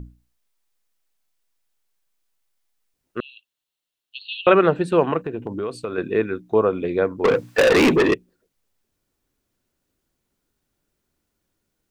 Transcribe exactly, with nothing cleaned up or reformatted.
غالبًا في سوبر ماركت يكون بيوصّل للإيه، للقرى اللي جنبه تقريبًا يعني.